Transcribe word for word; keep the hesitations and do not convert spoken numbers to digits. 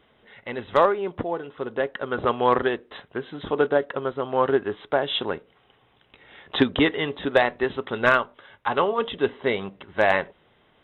And it's very important for the Decca Mezamorit. This is for the Decca Mezamorit especially, to get into that discipline. Now, I don't want you to think that